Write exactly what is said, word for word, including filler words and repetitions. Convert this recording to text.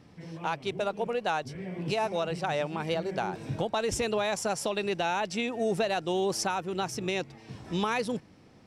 aqui pela comunidade, que agora já é uma realidade. Comparecendo a essa solenidade, o vereador Sávio Nascimento, mais um